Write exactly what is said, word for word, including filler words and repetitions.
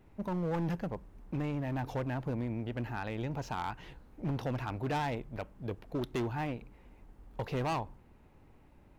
กังวลถ้าเกิดแบบในอนาคตนะเผื่อมึงมีปัญหาอะไรเรื่องภาษามึงโทรมาถามกูได้เดี๋ยวเดี๋ยวกูติวให้โอเคเปล่า